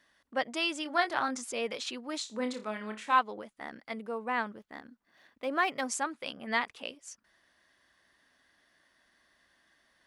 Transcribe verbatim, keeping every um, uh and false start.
But Daisy went on to say that she wished Winterbourne would travel with them and go round with them. They might know something in that case.